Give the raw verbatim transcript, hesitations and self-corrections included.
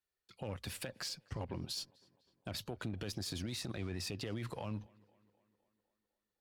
or to fix problems. I've spoken to businesses recently where they said, yeah, we've got on